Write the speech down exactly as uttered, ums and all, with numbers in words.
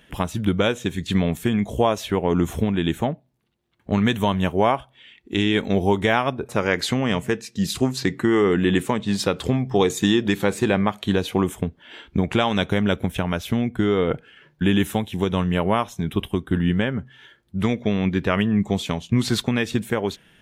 Le principe de base, c'est effectivement, on fait une croix sur le front de l'éléphant, on le met devant un miroir et on regarde sa réaction. Et en fait, ce qui se trouve, c'est que l'éléphant utilise sa trompe pour essayer d'effacer la marque qu'il a sur le front. Donc là, on a quand même la confirmation que euh, l'éléphant qu'il voit dans le miroir, ce n'est autre que lui-même. Donc on détermine une conscience. Nous, c'est ce qu'on a essayé de faire aussi.